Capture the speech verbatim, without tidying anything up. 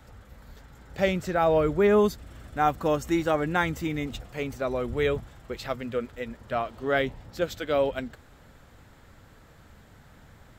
Painted alloy wheels. Now of course these are a nineteen inch painted alloy wheel which have been done in dark grey just to go and